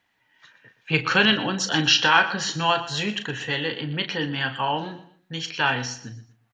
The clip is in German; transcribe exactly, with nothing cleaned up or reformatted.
Wir können uns ein starkes Nord-Süd-Gefälle im Mittelmeerraum nicht leisten.